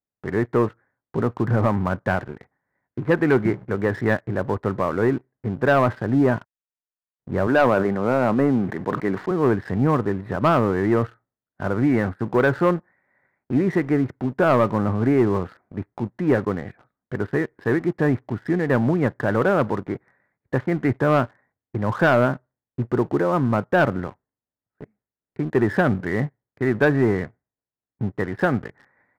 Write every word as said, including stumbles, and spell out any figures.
pero estos procuraban matarle. Fíjate lo que, lo que hacía el apóstol Pablo. Él entraba, salía y hablaba denodadamente, porque el fuego del Señor, del llamado de Dios, ardía en su corazón, y dice que disputaba con los griegos, discutía con ellos. Pero se, se ve que esta discusión era muy acalorada, porque esta gente estaba enojada y procuraban matarlo. Qué interesante, ¿eh? Qué detalle interesante.